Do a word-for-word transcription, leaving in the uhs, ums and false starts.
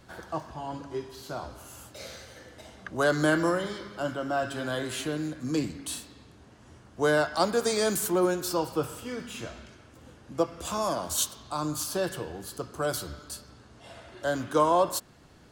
upon itself, where memory and imagination meet, where under the influence of the future, the past unsettles the present, and God's